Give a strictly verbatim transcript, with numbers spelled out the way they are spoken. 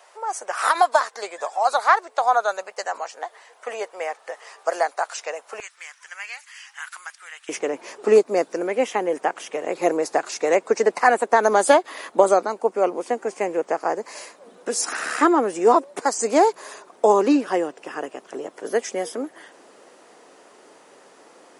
Aslida hamma baxtli edi. Hozir har bitta xonadonda bittadan mashina pul yetmayapti. Birlarni taqish kerak, pul yetmayapti nimaga? Qimmat ko'ylak kiyish kerak. Pul yetmayapti nimaga? Chanel taqish kerak, Hermes taqish kerak. Ko'chada tanisa tanimasa, bozordan ko'p olib bo'lsang, Christian Dior taqadi. Biz hammamiz yoppasiga oliy hayotga harakat qilyapmiz-da, tushunyapsizmi?